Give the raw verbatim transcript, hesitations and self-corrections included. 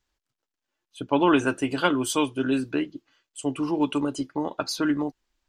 Cependant les intégrales au sens de Lebesgue sont toujours automatiquement absolument.